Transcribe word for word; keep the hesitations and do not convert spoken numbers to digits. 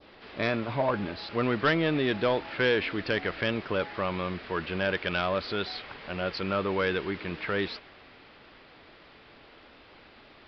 and hardness. When we bring in the adult fish, we take a fin clip from them for genetic analysis, and that's another way that we can trace